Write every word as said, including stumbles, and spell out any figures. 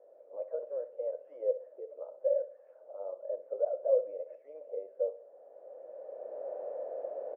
My customers can't see it, it's not there. Um, and so that, that would be an extreme case of